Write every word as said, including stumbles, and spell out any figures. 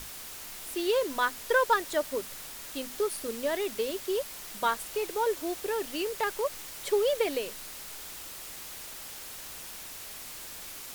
ସିଏ ମାତ୍ର ପାଞ୍ଚ ଫୁଟ୍, କିନ୍ତୁ ଶୂନ୍ୟରେ ଡେଇଁକି ବାସ୍କେଟବଲ୍ ହୁପ୍‌ର ରିମ୍‌ଟାକୁ ଛୁଇଁଦେଲେ!